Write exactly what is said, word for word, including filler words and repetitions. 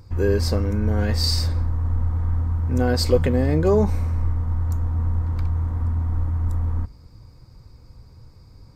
this on a nice, nice looking angle.